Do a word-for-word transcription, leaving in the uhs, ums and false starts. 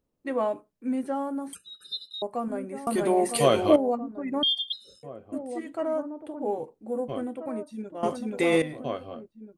では、メジャーな、わかんないんですけど、結はいはい。構は本当いろんはいはうちから徒歩ご、6はい。分のところにジムがあって、はいはい。